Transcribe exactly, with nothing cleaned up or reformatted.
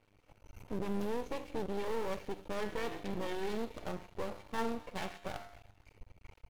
The music video was recorded in the ruins of Bochum Castle.